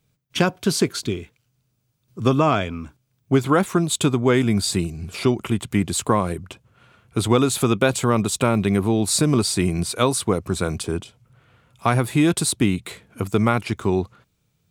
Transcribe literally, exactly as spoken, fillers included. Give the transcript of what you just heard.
Chapter sixty. The Line. With reference to the whaling scene shortly to be described, as well as for the better understanding of all similar scenes elsewhere presented, I have here to speak of the magical